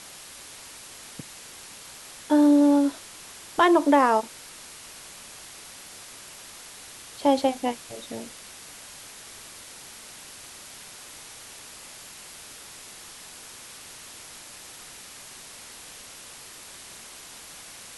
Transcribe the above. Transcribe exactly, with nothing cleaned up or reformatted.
เออบ้านนกดาวใช่ใช่ใช่ใช่ใช่